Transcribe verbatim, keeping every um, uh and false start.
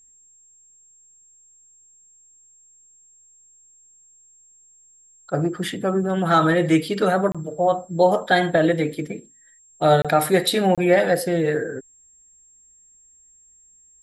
कभी खुशी कभी गम, हाँ मैंने देखी तो है, बट बहुत बहुत टाइम पहले देखी थी। और काफी अच्छी मूवी है वैसे।